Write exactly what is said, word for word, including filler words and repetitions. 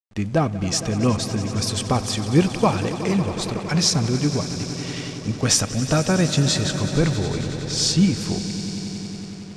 di Dubbist, l'host di questo spazio virtuale, e il vostro Alessandro Di Guardi. In questa puntata recensisco per voi Sifu.